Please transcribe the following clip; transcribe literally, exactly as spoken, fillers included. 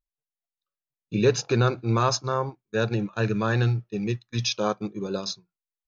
Die letztgenannten Maßnahmen werden im Allgemeinen den Mitgliedstaaten überlassen.